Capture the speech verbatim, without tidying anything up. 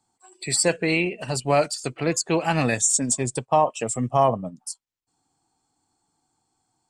Giuseppe has worked as a political analyst since his departure from Parliament.